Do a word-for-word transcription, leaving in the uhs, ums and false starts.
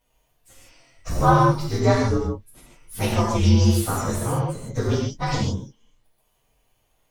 trois route de Dargaud, cinquante-huit mille cent soixante Drouy-Paris.